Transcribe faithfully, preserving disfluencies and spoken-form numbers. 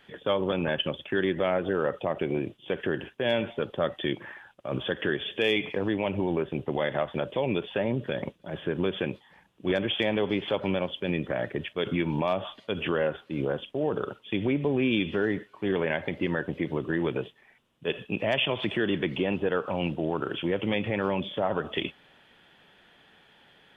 Sullivan, National Security Advisor. I've talked to the Secretary of Defense. I've talked to uh, the Secretary of State, everyone who will listen to the White House. And I've told them the same thing. I said, listen, we understand there will be a supplemental spending package, but you must address the U S border. See, we believe very clearly, and I think the American people agree with us, that national security begins at our own borders. We have to maintain our own sovereignty.